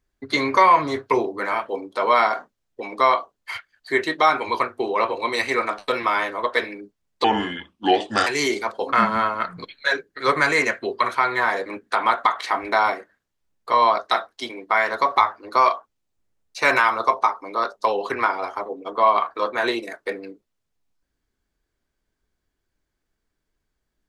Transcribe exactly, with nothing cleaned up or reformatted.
จริงๆก็มีปลูกอยู่นะครับผมแต่ว่าผมก็คือที่บ้านผมเป็นคนปลูกแล้วผมก็มีหน้าที่รดน้ำต้นไม้เนาะก็เป็นต้นโรสแมรี่ครับผมอ่าโรสแมรี่เนี่ยปลูกค่อนข้างง่ายเลยมันสามารถปักช้ำได้ก็ตัดกิ่งไปแล้วก็ปักมันก็แช่น้ำแล้วก็ปักมันก็โตขึ้นมาแล้วครับผมแล้วก็โรสแมรี่เนี่ยเป็น